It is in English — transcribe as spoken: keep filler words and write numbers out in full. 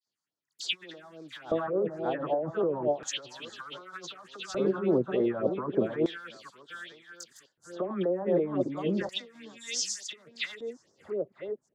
I also something with a uh, broken leg. Some man named